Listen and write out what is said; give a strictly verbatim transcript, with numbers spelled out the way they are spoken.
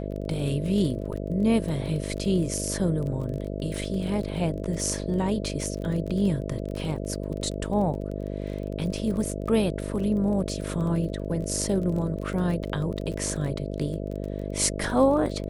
Davy would never have teased Solomon if he had had the slightest idea that cats could talk, and he was dreadfully mortified when Solomon cried out excitedly, "Scored!